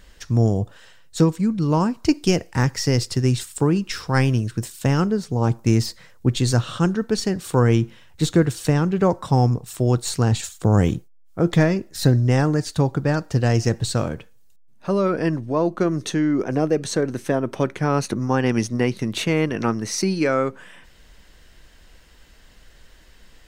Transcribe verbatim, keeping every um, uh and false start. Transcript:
more. So if you'd like to get access to these free trainings with founders like this, which is one hundred percent free, just go to founder.com forward slash free. Okay, so now let's talk about today's episode. Hello and welcome to another episode of the Founder Podcast. My name is Nathan Chan and I'm the C E O